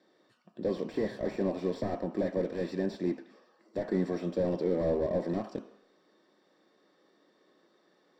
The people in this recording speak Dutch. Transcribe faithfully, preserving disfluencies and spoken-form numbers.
Dat is op zich, als je nog eens wil slapen op een plek waar de president sliep, daar kun je voor zo'n tweehonderd euro overnachten.